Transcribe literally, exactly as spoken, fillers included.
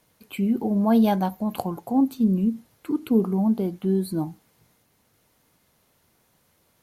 S'effectue au moyen d'un contrôle continu tout au long des deux ans.